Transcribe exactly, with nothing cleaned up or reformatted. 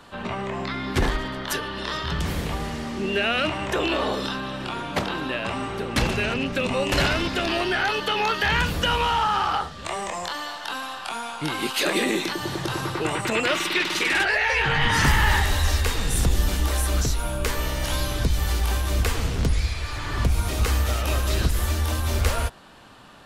なんともなんともなんともなんともなんともなんともいい加減おとなしく切られやがれ。